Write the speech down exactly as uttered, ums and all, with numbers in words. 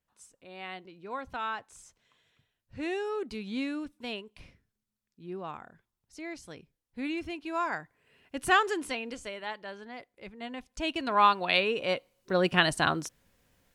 and your thoughts. Who do you think you are? Seriously, who do you think you are? It sounds insane to say that, doesn't it? If, and if taken the wrong way, it really kind of sounds